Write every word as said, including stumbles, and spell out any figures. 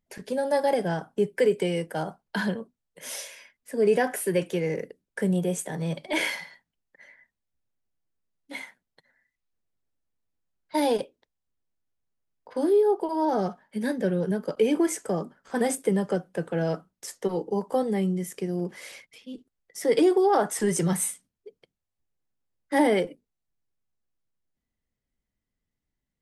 時の流れがゆっくりというか、あの、すごいリラックスできる国でしたね。はい。公用語は、え、なんだろう、なんか英語しか話してなかったから、ちょっとわかんないんですけど、フィそう、英語は通じます。はい。